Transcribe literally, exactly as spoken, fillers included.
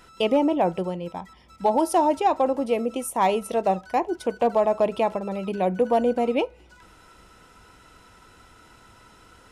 एबे आमे लड्डू बनैबा। बहुत सहज आपन को जेमिति साइज रो दरकार छोट बड़ करके आपण माने लड्डू बनै परिबे।